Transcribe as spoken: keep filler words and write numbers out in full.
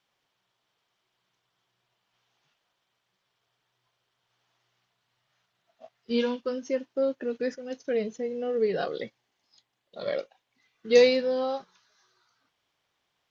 Ir a un concierto creo que es una experiencia inolvidable, la verdad. Yo he ido